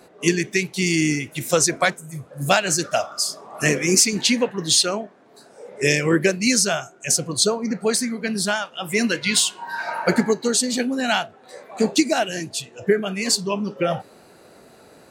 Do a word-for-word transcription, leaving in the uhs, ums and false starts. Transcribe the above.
ele tem que, que fazer parte de várias etapas. Né? Ele incentiva a produção, é, organiza essa produção e depois tem que organizar a venda disso para que o produtor seja remunerado. Porque o que garante a permanência do homem no campo